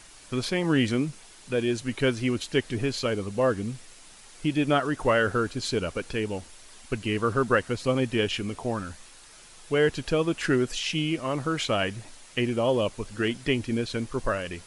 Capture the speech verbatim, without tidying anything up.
For the same reason, that is, because he would stick to his side of the bargain, he did not require her to sit up at table, but gave her her breakfast on a dish in the corner, where, to tell the truth, she, on her side, ate it all up with great daintiness and propriety.